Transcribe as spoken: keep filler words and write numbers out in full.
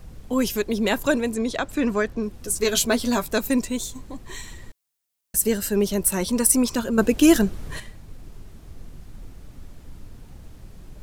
Oh, ich würde mich mehr freuen, wenn Sie mich abfüllen wollten. Das wäre schmeichelhafter, finde ich. Das wäre für mich ein Zeichen, dass Sie mich noch immer begehren.